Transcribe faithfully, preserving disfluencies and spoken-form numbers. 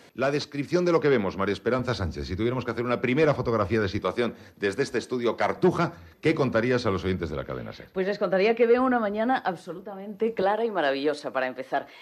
La descripción de lo que vemos, María Esperanza Sánchez, si tuviéramos que hacer una primera fotografía de situación desde este estudio Cartuja, ¿qué contarías a los oyentes de la cadena SER? Pues les contaría que veo una mañana absolutamente clara y maravillosa, para empezar.